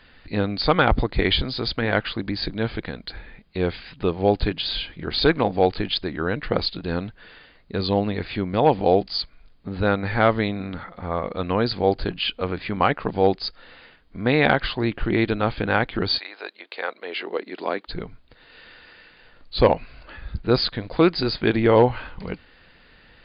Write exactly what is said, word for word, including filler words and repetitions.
In some applications, this may actually be significant. If the voltage, your signal voltage that you're interested in, is only a few millivolts, then having uh, a noise voltage of a few microvolts may actually create enough inaccuracy that you can't measure what you'd like to. So, this concludes this video.